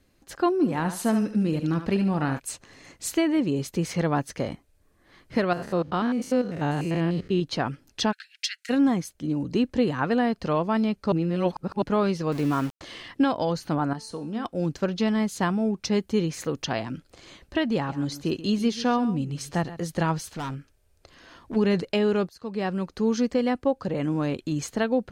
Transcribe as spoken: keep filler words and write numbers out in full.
Ja sam Mirna Primorac. Slijede vijesti iz Hrvatske. Hrvatska organizacija gaziranih pića. Čak četrnaest ljudi prijavila je trovanje kominilog proizvodima, no osnovana sumnja utvrđena je samo u četiri slučaja. Pred javnost je izišao ministar zdravstva. Ured Europskog javnog tužitelja pokrenuo je istragu